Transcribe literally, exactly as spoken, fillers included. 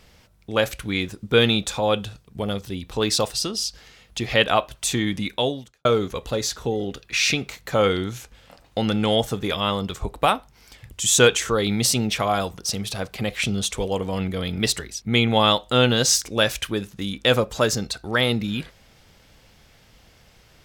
left with Bernie Todd, one of the police officers, to head up to the Old Cove, a place called Shink Cove on the north of the island of Hukba, to search for a missing child that seems to have connections to a lot of ongoing mysteries. Meanwhile, Ernest left with the ever-pleasant Randy